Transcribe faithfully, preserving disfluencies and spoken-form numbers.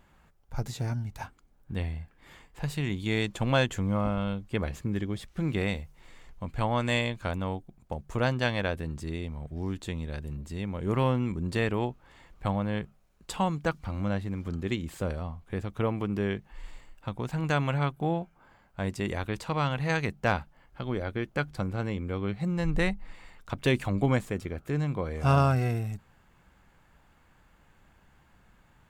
받으셔야 합니다. 네, 사실 이게 정말 중요하게 말씀드리고 싶은 게 병원에 간혹 뭐 불안장애라든지 뭐 우울증이라든지 뭐 이런 문제로 병원을 처음 딱 방문하시는 분들이 있어요. 그래서 그런 분들하고 상담을 하고 아 이제 약을 처방을 해야겠다 하고 약을 딱 전산에 입력을 했는데 갑자기 경고 메시지가 뜨는 거예요. 아 예.